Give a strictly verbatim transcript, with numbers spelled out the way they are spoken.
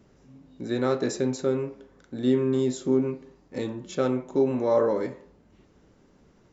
Zena Tessensohn Lim Nee Soon and Chan Kum Wah Roy